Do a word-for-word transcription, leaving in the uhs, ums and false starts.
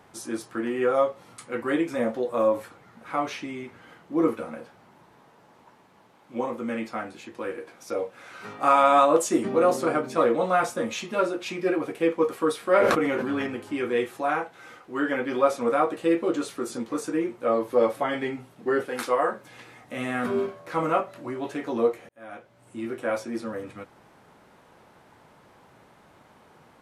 This is pretty uh, a great example of how she would have done it. One of the many times that she played it. So, uh, let's see. What else do I have to tell you? One last thing. She does it. She did it with a capo at the first fret, putting it really in the key of A flat. We're going to do the lesson without the capo, just for the simplicity of uh, finding where things are. And coming up, we will take a look at Eva Cassidy's arrangement.